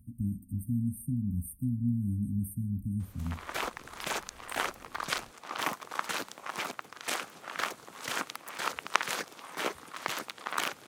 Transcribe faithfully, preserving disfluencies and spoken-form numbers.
but as I was saying, still remain in the same position.